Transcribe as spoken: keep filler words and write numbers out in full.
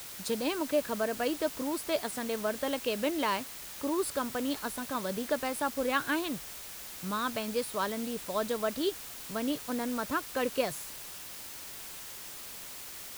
जॾहिं मूंखे ख़बर पई त क्रूज़ ते असांजे वरितल केबिन लाइ क्रूज़ कंपनी असां खां वधीक पैसा फुरिया आहिनि, मां पंहिंजे सुवालनि जी फ़ौज वठी वञी उन्हनि मथां कड़कयसि।